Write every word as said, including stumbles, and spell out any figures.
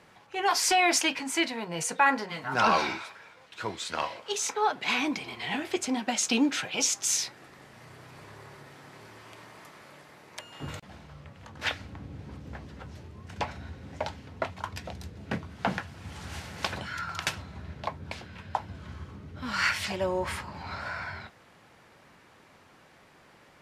You're not seriously considering this, abandoning her? No, of course not. It's not abandoning her if it's in her best interests. Oh, I feel awful.